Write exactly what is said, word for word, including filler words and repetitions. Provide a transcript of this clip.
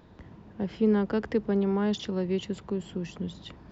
афина а как ты понимаешь человеческую сущность